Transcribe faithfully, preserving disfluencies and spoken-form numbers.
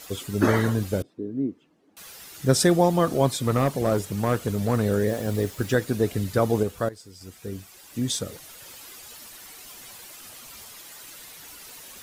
was for the million invested in each. Now, say Walmart wants to monopolize the market in one area, and they've projected they can double their prices if they do so.